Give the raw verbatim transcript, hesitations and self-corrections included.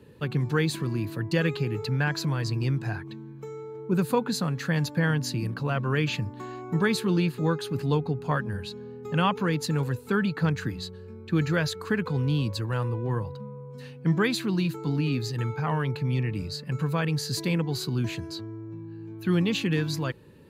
like Embrace Relief, are dedicated to maximizing impact. With a focus on transparency and collaboration, Embrace Relief works with local partners and operates in over thirty countries to address critical needs around the world. Embrace Relief believes in empowering communities and providing sustainable solutions. Through initiatives like